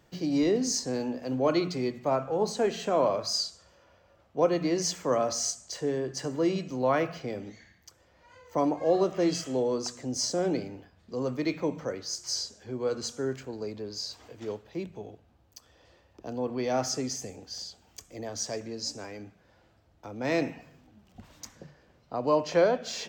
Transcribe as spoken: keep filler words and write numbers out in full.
he is and, and what he did, but also show us what it is for us to, to lead like him from all of these laws concerning the Levitical priests who were the spiritual leaders of your people. And Lord, we ask these things in our Saviour's name. Amen. Uh, well, church,